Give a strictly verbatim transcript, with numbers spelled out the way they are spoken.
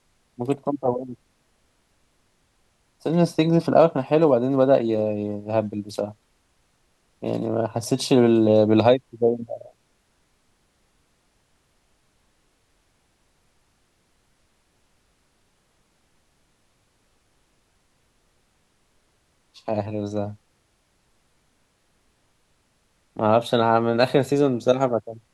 ممكن تكون طولت. سيلفر ستينجز في الأول كان حلو، وبعدين بدأ ي- يهبل بصراحة. يعني ما حسيتش بال... بالهايب زي. مش عارف ازاي. ما اعرفش، انا من اخر سيزون بصراحة ما كان.